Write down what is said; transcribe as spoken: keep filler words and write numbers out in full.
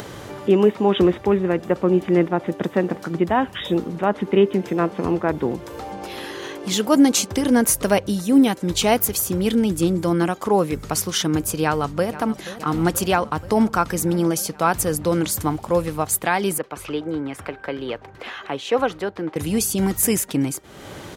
И мы сможем использовать дополнительные двадцать процентов как дедакшн в двадцать третьем финансовом году. Ежегодно четырнадцатого июня отмечается Всемирный день донора крови. Послушаем материал об этом, материал о том, как изменилась ситуация с донорством крови в Австралии за последние несколько лет. А еще вас ждет интервью Симы Цискиной.